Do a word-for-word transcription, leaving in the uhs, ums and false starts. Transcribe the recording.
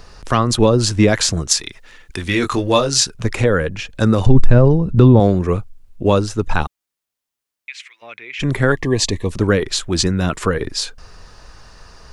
France was the excellency, the vehicle was the carriage, and the Hôtel de Londres was the palace. The laudation characteristic of the race was in that phrase.